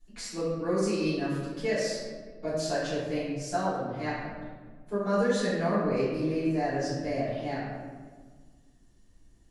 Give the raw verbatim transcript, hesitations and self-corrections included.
Cheeks look rosy enough to kiss, but such a thing seldom happened, for mothers in Norway believe that is a bad habit.